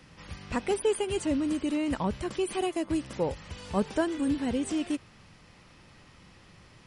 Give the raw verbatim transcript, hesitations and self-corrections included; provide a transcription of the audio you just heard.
바깥 세상의 젊은이들은 어떻게 살아가고 있고 어떤 문화를 즐기고